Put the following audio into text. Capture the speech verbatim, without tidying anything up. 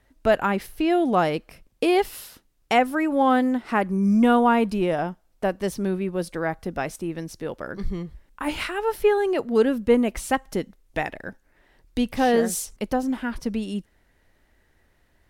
But I feel like if everyone had no idea that this movie was directed by Steven Spielberg, mm-hmm. I have a feeling it would have been accepted better because sure. it doesn't have to be